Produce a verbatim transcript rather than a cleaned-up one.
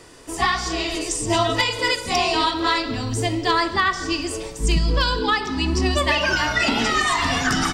Sashes, snowflakes that stay on my nose and eyelashes, silver white winters that never